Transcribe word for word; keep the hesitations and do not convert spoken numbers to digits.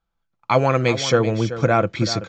I wanna make sure when we put out a piece of